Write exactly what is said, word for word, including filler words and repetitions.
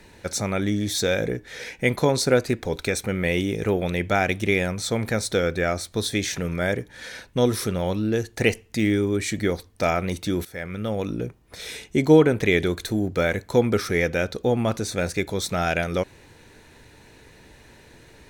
Analyser, en konservativ podcast med mig, Ronny Berggren, som kan stödjas på swishnummer noll sju noll trettio tjugoåtta nittiofem noll. Igår den tredje oktober kom beskedet om att den svenska konstnären